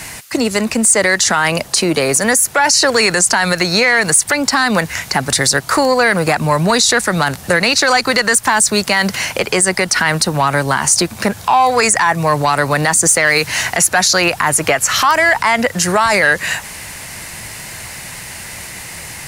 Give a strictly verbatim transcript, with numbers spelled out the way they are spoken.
You can even consider trying two days, and especially this time of the year in the springtime when temperatures are cooler and we get more moisture from Mother Nature like we did this past weekend, it is a good time to water less. You can always add more water when necessary, especially as it gets hotter and drier.